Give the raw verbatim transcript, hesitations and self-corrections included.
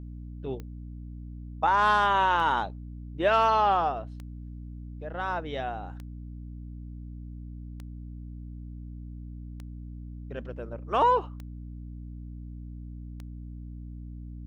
Tú. ¡Fuck! ¡Dios! ¡Qué rabia! ¿Quiere pretender? ¡No!